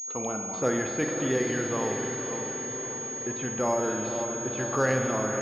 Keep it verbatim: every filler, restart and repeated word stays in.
to Wenmar. So you're sixty-eight years old. It's your daughter's, it's your granddaughter.